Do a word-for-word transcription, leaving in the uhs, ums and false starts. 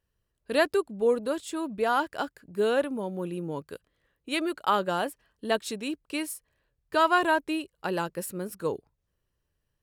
رٮ۪تُک بوٚڑ دۄہ چھُ بیٛاکھ اکھ غٲر معموٗلی موقعہٕ ییٚمیُک آغاز لکشدیپ کِس کاواراتی علاقس منٛز گوٚو۔